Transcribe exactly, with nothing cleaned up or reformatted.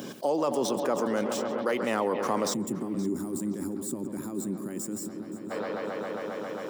All levels of government right now are promising to build new housing to help solve the housing crisis.